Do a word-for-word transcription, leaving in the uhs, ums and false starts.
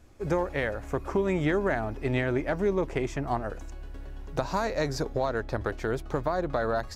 Door air for cooling year-round in nearly every location on Earth. The high exit water temperatures provided by racks